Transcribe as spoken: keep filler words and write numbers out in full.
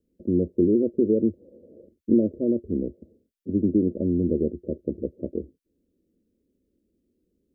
muskulöser zu werden, mein kleiner Penis, wegen dem ich einen Minderwertigkeitskomplex hatte.